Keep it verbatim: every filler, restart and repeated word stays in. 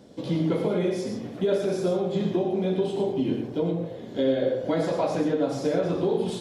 Química forense e a seção de documentoscopia. Então, é, com essa parceria da CESA, todos os